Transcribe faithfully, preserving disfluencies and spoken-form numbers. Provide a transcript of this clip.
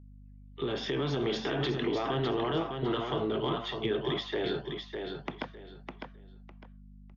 Les seves amistats hi trobaven alhora una font de goig i de tristesa.